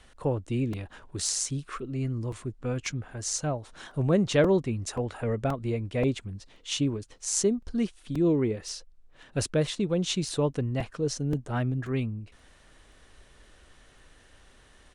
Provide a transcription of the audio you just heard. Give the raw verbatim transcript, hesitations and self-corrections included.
Cordelia was secretly in love with Bertram herself, and when Geraldine told her about the engagement, she was simply furious, especially when she saw the necklace and the diamond ring.